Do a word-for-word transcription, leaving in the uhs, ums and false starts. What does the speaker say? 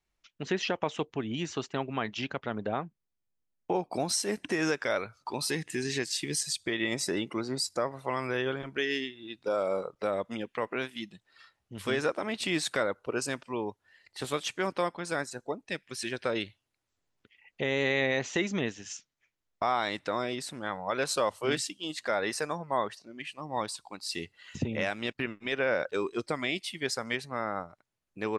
Não sei se já passou por isso, ou se tem alguma dica pra me dar. Pô, com certeza, cara. Com certeza já tive essa experiência aí. Inclusive, você estava falando aí, eu lembrei da, da minha própria vida. Foi Uhum. exatamente isso, cara. Por exemplo, deixa eu só te perguntar uma coisa antes. Há quanto tempo você já tá aí? É, seis meses. Ah, então é isso mesmo. Olha só, foi o Uhum. seguinte, cara. Isso é normal, extremamente normal isso acontecer. É Sim. a minha primeira. Eu, eu também tive essa mesma